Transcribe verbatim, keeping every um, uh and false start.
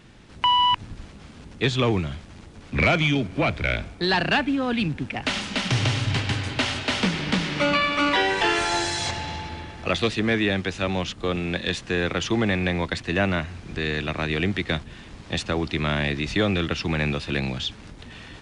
És la una. Ràdio quatre. La ràdio olímpica. A las doce y media empezamos con este resumen en lengua castellana de la radio olímpica, esta última edición del resumen en doce lenguas.